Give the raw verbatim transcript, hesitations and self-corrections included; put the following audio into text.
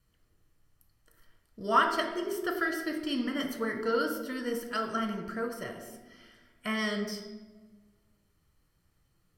Watch at least the first fifteen minutes where it goes through this outlining process. And